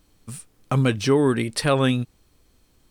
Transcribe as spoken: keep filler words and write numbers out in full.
a majority telling